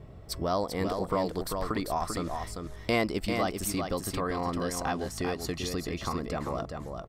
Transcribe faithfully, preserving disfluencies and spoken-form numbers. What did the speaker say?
as well, and well, overall and looks overall pretty, looks awesome. pretty awesome. And if you'd and like if to see a build tutorial on this, I will do it, so just leave a comment down below.